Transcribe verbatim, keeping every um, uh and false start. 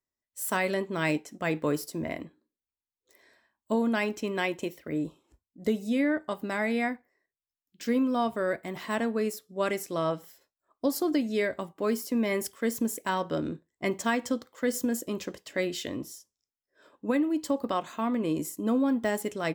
Silent Night by Boyz two Men. Oh, nineteen ninety-three, the year of Maria, Dream Lover, and Hathaway's What Is Love. Also the year of Boyz two Men's Christmas album, entitled Christmas Interpretations. When we talk about harmonies, no one does it like